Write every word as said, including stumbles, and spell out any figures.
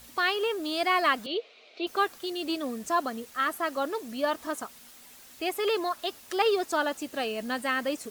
तपाईँले मेरा लागि टिकट किनिदिनुहुन्छ भनी आशा गर्नु व्यर्थ छ, त्यसैले म एक्लै यो चलचित्र हेर्न जाँदैछु।